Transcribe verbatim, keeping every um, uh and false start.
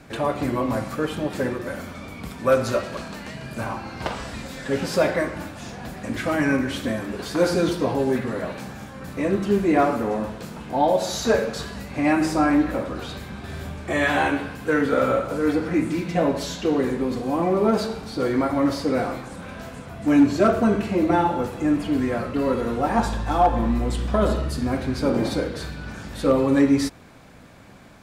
Talking about my personal favorite band, Led Zeppelin. Now, take a second and try and understand this. This is the Holy Grail. In Through the Outdoor, all six hand-signed covers. And there's a, there's a pretty detailed story that goes along with this, so you might want to sit down. When Zeppelin came out with In Through the Outdoor, their last album was Presence in nineteen seventy-six. So when they decided